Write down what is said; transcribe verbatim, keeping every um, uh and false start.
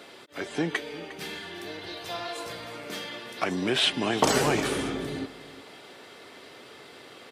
I think I miss my wife.